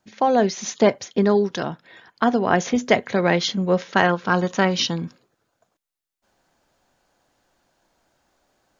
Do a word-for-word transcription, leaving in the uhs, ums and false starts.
follows the steps in order, otherwise his declaration will fail validation.